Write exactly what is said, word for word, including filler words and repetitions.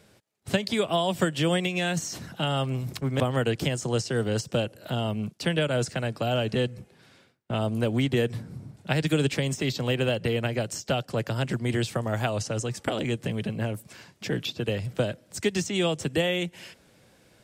Thank you all for joining us. Um, we made a bummer to cancel the service, but um, turned out I was kind of glad I did, um, that we did. I had to go to the train station later that day, and I got stuck like one hundred meters from our house. I was like, it's probably a good thing we didn't have church today. But it's good to see you all today.